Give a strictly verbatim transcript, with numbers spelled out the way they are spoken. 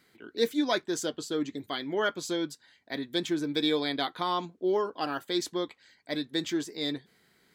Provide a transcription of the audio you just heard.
If you like this episode, you can find more episodes at adventures in videoland dot com or on our Facebook at Adventures in